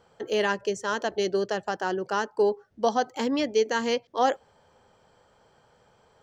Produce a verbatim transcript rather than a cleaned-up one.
Iraq के साथ अपने दो तरफ़ा ताल्लुकात को बहुत अहमियत देता है और